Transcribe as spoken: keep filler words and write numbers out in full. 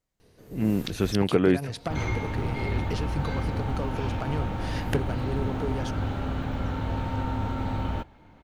Mm, eso sí nunca Aquí lo he operan en visto. España, pero que es el cinco por ciento del mercado todo español, pero que a nivel europeo ya es